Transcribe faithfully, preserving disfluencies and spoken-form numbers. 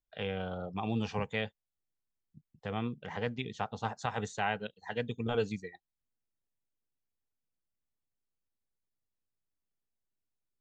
آه، مأمون وشركاه. تمام، الحاجات دي صح- صح- صاحب السعاده، الحاجات دي كلها لذيذه يعني.